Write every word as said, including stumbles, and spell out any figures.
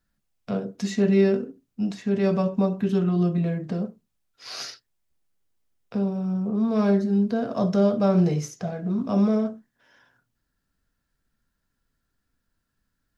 Evet, dışarıya dışarıya bakmak güzel olabilirdi. Ee, onun haricinde ada ben de isterdim ama